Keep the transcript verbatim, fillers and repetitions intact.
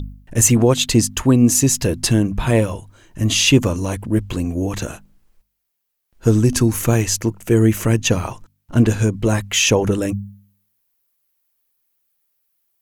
as he watched his twin sister turn pale and shiver like rippling water. Her little face looked very fragile under her black shoulder-length